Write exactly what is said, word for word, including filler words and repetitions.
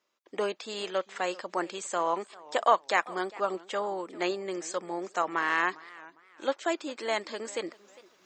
โดยที่รถไฟขบวนที่สองจะออกจากเมืองกวางโจวในหนึ่งชั่วโมงต่อมารถไฟที่แล่นถึงเส้น